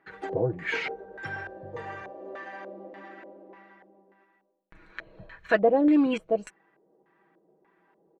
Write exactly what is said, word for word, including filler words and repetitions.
Polish. Federalny minister